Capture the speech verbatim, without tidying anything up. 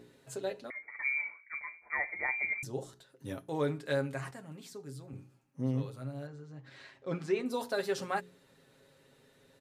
Zur Leitlauf. Sucht. Ja. Und ähm, da hat er noch nicht so gesungen. Mhm. So, sondern, und Sehnsucht habe ich ja schon mal.